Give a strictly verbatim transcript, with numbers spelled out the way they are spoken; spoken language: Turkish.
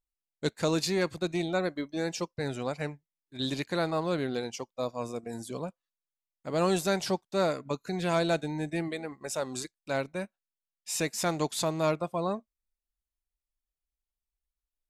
Ve kalıcı yapıda değiller ve birbirlerine çok benziyorlar. Hem lirikal anlamda da birbirlerine çok daha fazla benziyorlar. Ya ben o yüzden çok da bakınca hala dinlediğim benim mesela müziklerde seksen doksanlarda falan